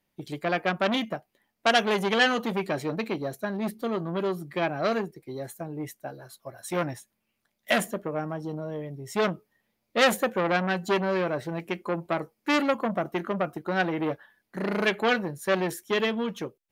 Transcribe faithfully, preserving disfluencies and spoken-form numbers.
y clica la campanita para que les llegue la notificación de que ya están listos los números ganadores, de que ya están listas las oraciones. Este programa lleno de bendición, este programa lleno de oración, hay que compartirlo, compartir, compartir con alegría. Recuerden, se les quiere mucho.